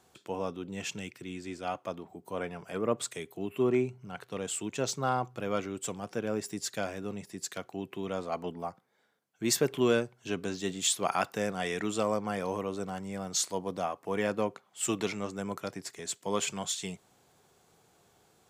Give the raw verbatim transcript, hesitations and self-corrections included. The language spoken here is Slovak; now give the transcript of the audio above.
z pohľadu dnešnej krízy západu ku koreňom európskej kultúry, na ktoré súčasná, prevažujúco materialistická a hedonistická kultúra zabudla. Vysvetľuje, že bez dedičstva Atén a Jeruzalema je ohrozená nielen sloboda a poriadok, súdržnosť demokratickej spoločnosti,